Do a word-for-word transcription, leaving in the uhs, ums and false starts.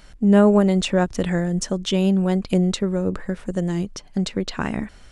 No one interrupted her until Jane went in to robe her for the night and to retire.